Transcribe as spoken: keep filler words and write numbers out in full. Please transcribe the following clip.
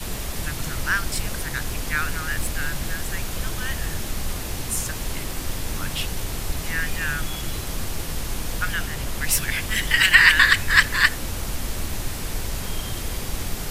I wasn't allowed to because I got kicked out and all that stuff. And I was like, you know what? It sucked it much. And um, I'm not mad anymore, I swear. But, uh,